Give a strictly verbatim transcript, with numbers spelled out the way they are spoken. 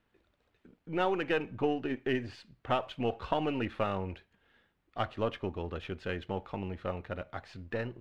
now and again, gold is perhaps more commonly found, archaeological gold, I should say, is more commonly found kind of accidentally